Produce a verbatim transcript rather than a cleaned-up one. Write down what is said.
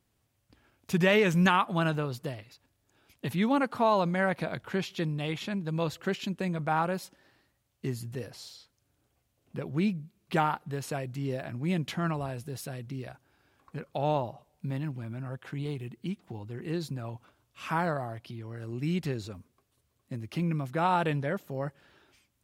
Today is not one of those days. If you want to call America a Christian nation, the most Christian thing about us is this, that we got this idea and we internalized this idea that all men and women are created equal. There is no hierarchy or elitism in the kingdom of God, and therefore